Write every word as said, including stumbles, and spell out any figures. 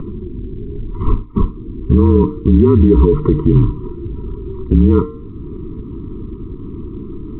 Но я б ехал с таким. У меня